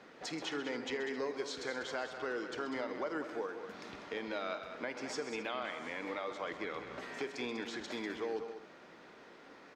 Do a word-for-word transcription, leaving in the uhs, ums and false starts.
Teacher named Jerry Logus, tenor sax player, that turned me on a weather report in uh, nineteen seventy-nine, man, when I was like, you know, fifteen or sixteen years old.